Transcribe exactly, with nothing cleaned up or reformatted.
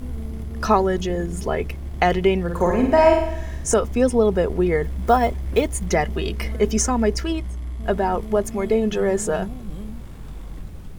college's like editing recording bay, so it feels a little bit weird, but it's dead week. If you saw my tweets about what's more dangerous, uh,